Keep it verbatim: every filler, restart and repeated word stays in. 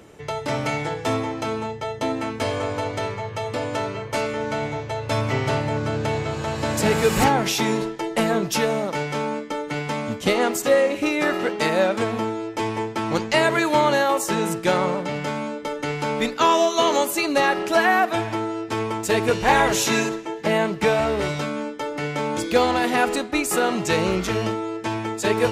Take a parachute and jump. You can't stay here forever when everyone else is gone. Being all alone won't seem that clever. Take a parachute and go. There's gonna have to be some danger. Take a